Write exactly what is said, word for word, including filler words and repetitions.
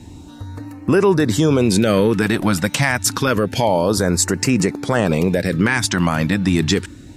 Little did humans know that it was the cat's clever paws and strategic planning that had masterminded the Egyptian.